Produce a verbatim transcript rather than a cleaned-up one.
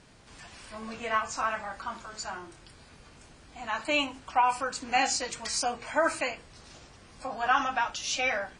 when we get outside of our comfort zone. And I think Crawford's message was so perfect for what I'm about to share.